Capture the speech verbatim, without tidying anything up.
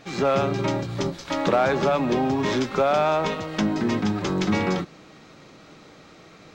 Traz a música.